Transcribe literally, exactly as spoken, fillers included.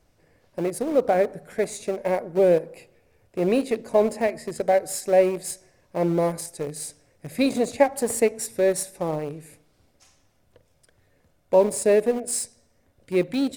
And it's all about the Christian at work. The immediate context is about slaves and masters. Ephesians chapter six, verse five. Bondservants, be obedient